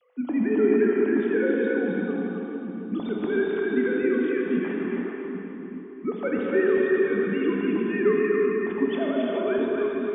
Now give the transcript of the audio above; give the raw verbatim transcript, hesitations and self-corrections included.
Primero y en especial segundo, no se puede servir a Dios científico. Los fariseos, el gentío y entero, escuchaban todo esto